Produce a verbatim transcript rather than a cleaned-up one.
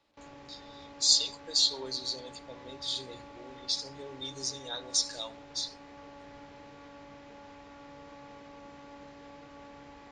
Cinco pessoas usando equipamentos de mergulho estão reunidas em águas calmas.